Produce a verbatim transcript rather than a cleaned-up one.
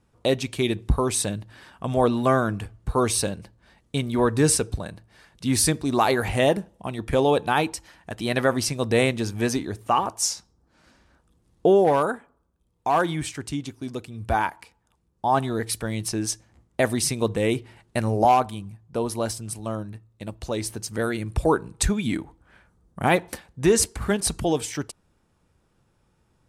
educated person, a more learned person in your discipline? Do you simply lie your head on your pillow at night at the end of every single day and just visit your thoughts? Or are you strategically looking back on your experiences every single day and logging those lessons learned in a place that's very important to you, right? This principle of strate-